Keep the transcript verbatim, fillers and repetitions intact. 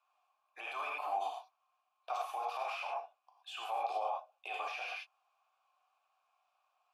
Le dos est court, parfois tranchant, souvent droit et recherché.